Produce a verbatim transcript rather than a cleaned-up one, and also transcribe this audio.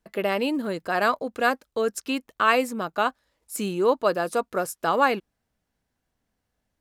आंकड्यांनी न्हयकारां उपरांत अचकीत आयज म्हाका सी ई ओ पदाचो प्रस्ताव आयलो.